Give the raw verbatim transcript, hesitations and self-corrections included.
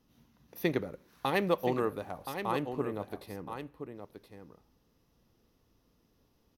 Think about it. I'm the Think owner of the house. I'm, I'm putting up the, the camera. I'm putting up the camera.